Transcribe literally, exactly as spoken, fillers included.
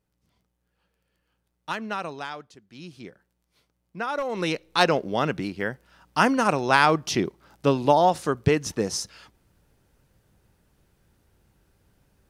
I'm not allowed to be here. Not only I don't want to be here, I'm not allowed to. The law forbids this.